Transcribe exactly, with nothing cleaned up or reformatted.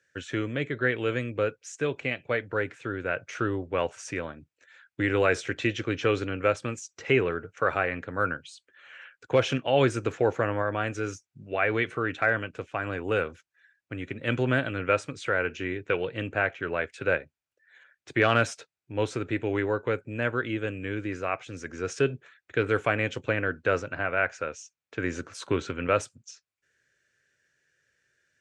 who make a great living but still can't quite break through that true wealth ceiling. We utilize strategically chosen investments tailored for high-income earners. The question always at the forefront of our minds is, why wait for retirement to finally live when you can implement an investment strategy that will impact your life today? To be honest, most of the people we work with never even knew these options existed because their financial planner doesn't have access to these exclusive investments.